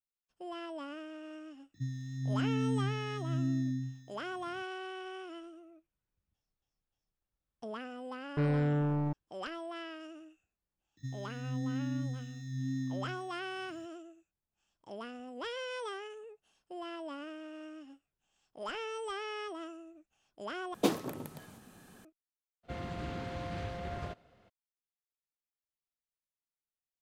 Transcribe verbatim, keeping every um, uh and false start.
La la la la la la la la la la la la la la la la.